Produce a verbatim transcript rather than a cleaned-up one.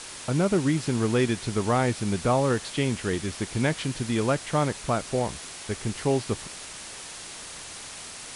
Another reason related to the rise in the dollar exchange rate is the connection to the electronic platform that controls the